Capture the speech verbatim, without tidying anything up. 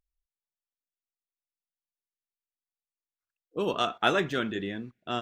Oh, uh, I like Joan Didion.